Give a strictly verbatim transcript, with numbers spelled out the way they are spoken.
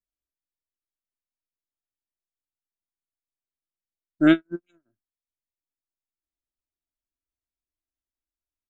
Hum.